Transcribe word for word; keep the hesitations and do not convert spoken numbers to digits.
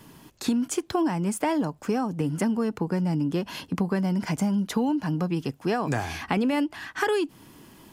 김치통 안에 쌀 넣고요. 냉장고에 보관하는 게 보관하는 가장 좋은 방법이겠고요. 네. 아니면 하루